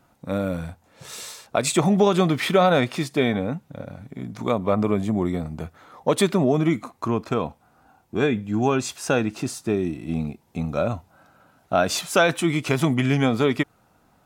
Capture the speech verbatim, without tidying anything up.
예. 아직 좀 홍보가 좀 더 필요하네요. 키스데이는. 예. 누가 만들었는지 모르겠는데. 어쨌든 오늘이 그렇대요. 왜 유월 십사일이 키스데이인가요? 아, 십사일 쪽이 계속 밀리면서 이렇게